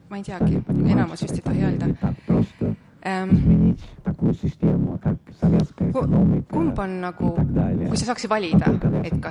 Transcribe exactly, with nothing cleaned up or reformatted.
ma ei teagi, enamus vist ei tohi öelda. Ähm, kumb on nagu, kui sa saaks valida, et kas